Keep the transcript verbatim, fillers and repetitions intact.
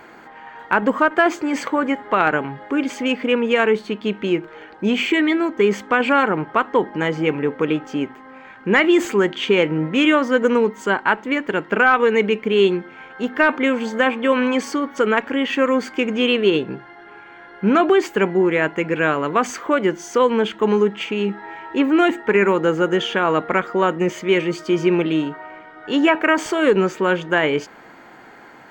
А духота снисходит паром, пыль с вихрем яростью кипит. Еще минута, и с пожаром потоп на землю полетит. Нависла чернь, березы гнутся, от ветра травы набекрень, и капли уж с дождем несутся на крыши русских деревень. Но быстро буря отыграла, восходят солнышком лучи, и вновь природа задышала прохладной свежести земли. И я красою наслаждаясь,